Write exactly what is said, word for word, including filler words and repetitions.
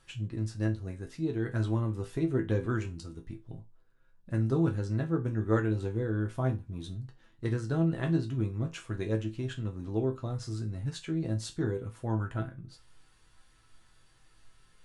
incidentally, the theatre as one of the favourite diversions of the people, and though it has never been regarded as a very refined amusement, it has done and is doing much for the education of the lower classes in the history and spirit of former times.